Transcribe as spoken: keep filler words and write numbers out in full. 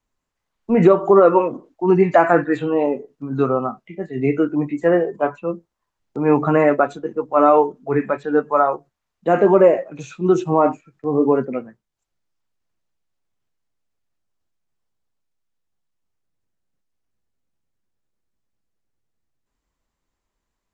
তুমি জব করো এবং কোনোদিন টাকার পেছনে তুমি দৌড়ো না, ঠিক আছে? যেহেতু তুমি টিচারে যাচ্ছ, তুমি ওখানে বাচ্চাদেরকে পড়াও, গরিব বাচ্চাদের পড়াও, যাতে করে একটা সুন্দর সমাজ সুষ্ঠুভাবে গড়ে তোলা যায়।